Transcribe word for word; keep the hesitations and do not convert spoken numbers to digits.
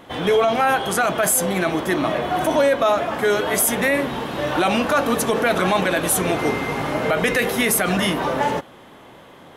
Léolanga, tout ça n'a pas si na motema. Il faut que décider la monka tout ce qu'on perdre membre de la vie sur mon corps. Bah bêta qui est samedi.